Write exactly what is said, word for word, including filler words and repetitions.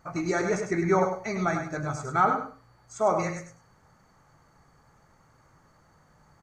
Partidaria escribió en la Internacional Soviet